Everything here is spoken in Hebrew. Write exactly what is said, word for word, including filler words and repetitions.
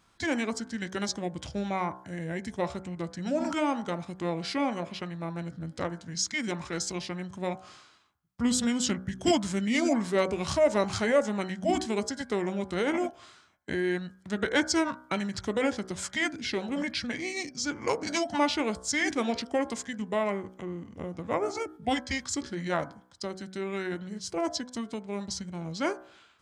תראה, אני רציתי להיכנס כבר בתחום, הייתי כבר אחרי תעודת אימון גם, גם אחרי תואר ראשון, גם אחרי שאני מאמנת מנטלית ועסקית, גם אחרי עשר שנים כבר פלוס מינוס של פיקוד וניהול והדרכה והנחיה ומנהיגות, ורציתי את העולמות האלו, ובעצם אני מתקבלת לתפקיד שאומרים לי, תשמעי, זה לא בדיוק מה שרצית, למרות שכל התפקיד דובר על, על, על הדבר הזה, בואי תהי קצת ליד, קצת יותר אדמיניסטרציה, קצת יותר דברים בסגנון הזה,